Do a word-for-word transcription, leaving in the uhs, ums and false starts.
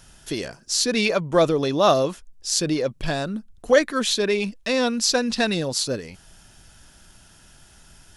City of Brotherly Love, City of Penn, Quaker City, and Centennial City.